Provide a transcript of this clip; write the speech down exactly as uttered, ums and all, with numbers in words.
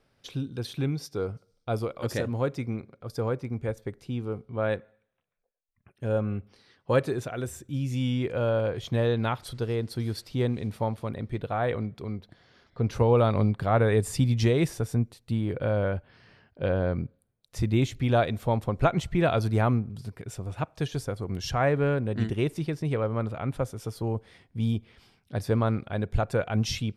das Schlimmste, also aus, okay. dem heutigen, aus der heutigen Perspektive, weil ähm, heute ist alles easy, äh, schnell nachzudrehen, zu justieren in Form von M P drei und, und Controllern und gerade jetzt C D Js, das sind die äh, äh, C D-Spieler in Form von Plattenspieler, also die haben, ist das was Haptisches, also eine Scheibe, ne, die mhm. dreht sich jetzt nicht, aber wenn man das anfasst, ist das so wie, als wenn man eine Platte anschiebt